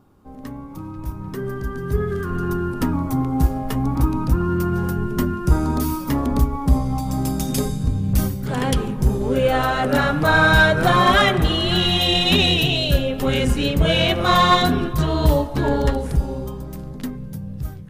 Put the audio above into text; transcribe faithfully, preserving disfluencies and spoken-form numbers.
Karibu ya Ramadhani, mwezi mwema mtukufu.